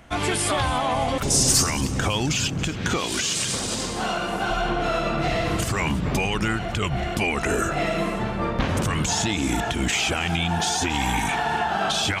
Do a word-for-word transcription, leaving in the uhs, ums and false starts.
From coast to coast, from border to border, from sea to shining sea.